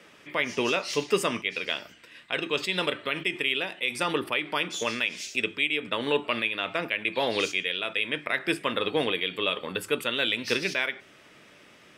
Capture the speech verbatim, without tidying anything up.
Point டூவில் fifth some கேட்டிருக்காங்க. அடுத்து கொஸ்டின் நம்பர் டுவெண்ட்டி த்ரீல example five point one nine. இது பிடிஎஃப் டவுன்லோட் பண்ணிங்கன்னா தான் கண்டிப்பாக உங்களுக்கு இது எல்லாத்தையுமே ப்ராக்டிஸ் பண்ணுறதுக்கும் உங்களுக்கு ஹெல்ப்ஃபுல்லாக இருக்கும். டிஸ்கிரிப்ஷனில் லிங்க் இருக்குது. டேரக்ட்